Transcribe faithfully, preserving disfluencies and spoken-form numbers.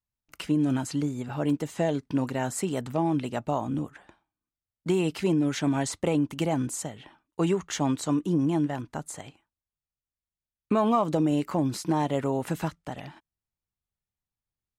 Kvinnornas liv har inte följt några sedvanliga banor. Det är kvinnor som har sprängt gränser och gjort sånt som ingen väntat sig. Många av dem är konstnärer och författare.